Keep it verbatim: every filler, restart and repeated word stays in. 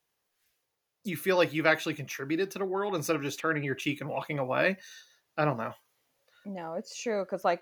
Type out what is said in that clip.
you feel like you've actually contributed to the world instead of just turning your cheek and walking away. I don't know. No, it's true. Cause like